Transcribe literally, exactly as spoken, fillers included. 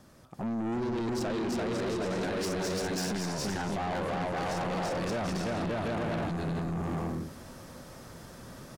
I'm really excited, excited, excited, excited, excited, excited, half hour, hour, hour, yeah, yeah, yeah, yeah.